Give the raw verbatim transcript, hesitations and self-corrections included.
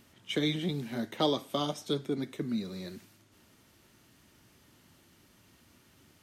changing her color faster than a chameleon.